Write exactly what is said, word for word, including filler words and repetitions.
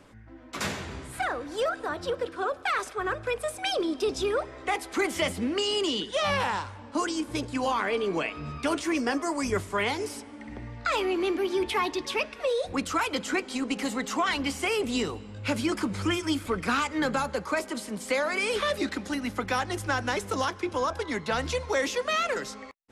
So, you thought you could pull a fast one on Princess Mimi, did you? That's Princess Mimi! Yeah! Who do you think you are, anyway? Don't you remember we're your friends? I remember you tried to trick me. We tried to trick you because we're trying to save you. Have you completely forgotten about the Crest of Sincerity? Have you completely forgotten it's not nice to lock people up in your dungeon? Where's your manners?